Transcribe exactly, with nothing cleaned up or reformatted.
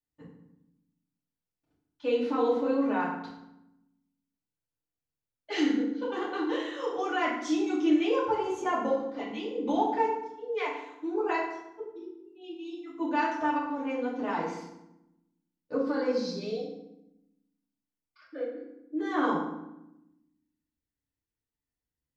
Quem falou foi o rato. O ratinho que nem aparecia a boca, nem boca tinha, um ratinho pequenininho que o gato estava correndo atrás. Eu falei: "Gen" Não.